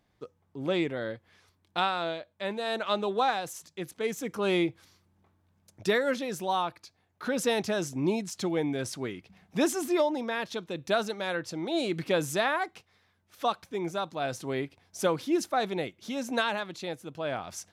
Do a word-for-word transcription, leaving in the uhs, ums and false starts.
later. Uh, and then on the West, it's basically Desrosiers locked. Chris Antes needs to win this week. This is the only matchup that doesn't matter to me because Zach fucked things up last week. So he's five and eight. He does not have a chance in the playoffs.